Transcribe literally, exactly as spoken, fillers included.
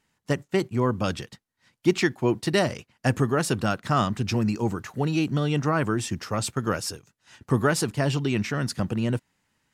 that fit your budget. Get your quote today at Progressive dot com to join the over twenty-eight million drivers who trust Progressive. Progressive Casualty Insurance Company and